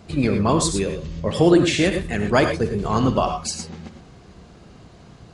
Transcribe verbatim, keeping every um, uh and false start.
your mouse wheel or holding Shift and right-clicking on the box.